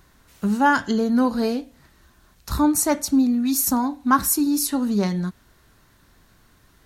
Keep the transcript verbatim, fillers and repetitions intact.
vingt les Norais, trente-sept mille huit cents Marcilly-sur-Vienne